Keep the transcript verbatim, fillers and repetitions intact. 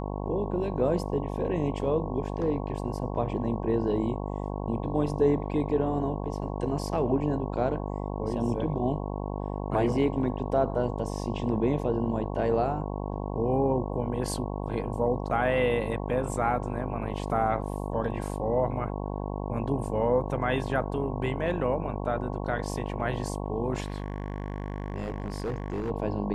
Pô, que legal, isso tá diferente, ó. Gostei, questão dessa parte da empresa aí. Muito bom isso daí, porque querendo ou não, pensando até na saúde, né, do cara. Isso é Pois muito é. bom. Aí Mas e eu, aí, como é que tu tá? Tá, tá se sentindo bem fazendo Muay Thai lá? pô, o começo, re- voltar é, é pesado, né, mano? A gente tá fora de forma quando volta, mas já tô bem melhor, mano. Tá do cara se sente mais disposto. É, com certeza, faz um